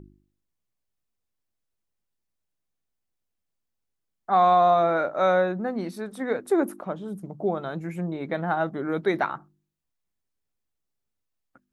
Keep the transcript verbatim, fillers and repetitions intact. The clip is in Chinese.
呃呃，那你是这个这个考试是怎么过呢？就是你跟他比如说对答。